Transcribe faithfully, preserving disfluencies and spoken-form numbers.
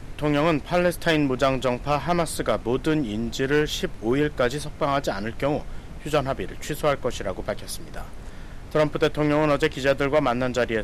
대통령은 팔레스타인 무장정파 하마스가 모든 인질을 십오 일까지 석방하지 않을 경우 휴전 합의를 취소할 것이라고 밝혔습니다. 트럼프 대통령은 어제 기자들과 만난 자리에서